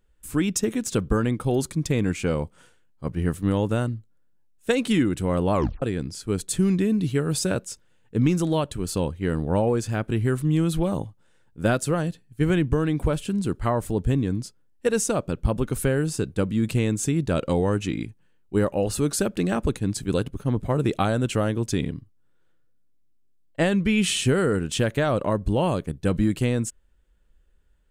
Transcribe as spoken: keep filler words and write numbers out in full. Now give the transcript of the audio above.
free tickets to Burning Coal's Container Show. Hope to hear from you all then. Thank you to our large audience who has tuned in to hear our sets. It means a lot to us all here, and we're always happy to hear from you as well. That's right. If you have any burning questions or powerful opinions, hit us up at public affairs at w k n c dot org. We are also accepting applicants if you'd like to become a part of the Eye on the Triangle team. And be sure to check out our blog at W K N C.